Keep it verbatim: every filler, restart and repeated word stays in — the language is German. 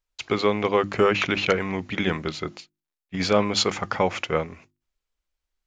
Insbesondere kirchlicher Immobilienbesitz, dieser müsse verkauft werden.